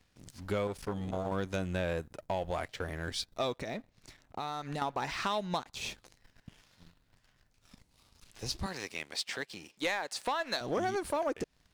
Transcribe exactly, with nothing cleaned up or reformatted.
go for more than the all black trainers. Okay. Um, now, by how much? This part of the game is tricky. Yeah, it's fun, though. We're having fun with it.